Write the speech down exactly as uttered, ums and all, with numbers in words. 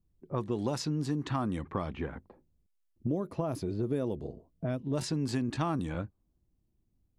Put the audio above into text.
of the Lessons in Tanya project. More classes available at lessons in tanya